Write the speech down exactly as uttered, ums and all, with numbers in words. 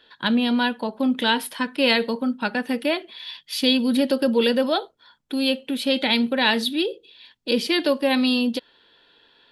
আমি আমার কখন ক্লাস থাকে আর কখন ফাঁকা থাকে সেই বুঝে তোকে বলে দেব। তুই একটু সেই টাইম করে আসবি, এসে তোকে আমি